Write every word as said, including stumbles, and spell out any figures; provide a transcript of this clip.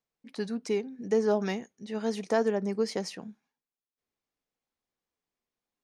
te douter, désormais, du résultat de la négociation.